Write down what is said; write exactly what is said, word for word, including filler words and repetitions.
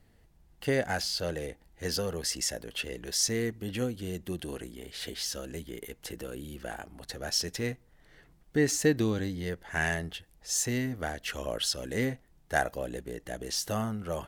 که از سال هزار و سیصد و چهل و سه به جای دو دوره شش ساله ابتدایی و متوسطه به سه دوره پنج، سه و چهار ساله در قالب دبستان راه